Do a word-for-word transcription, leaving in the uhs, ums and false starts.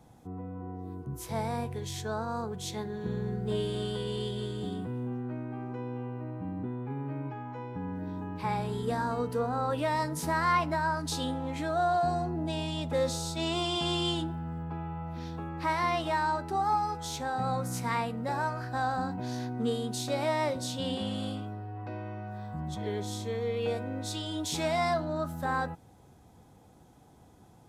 才感受沉溺，还要多远才能进入你的心？还要多久才能和你接近？只是眼睛却无法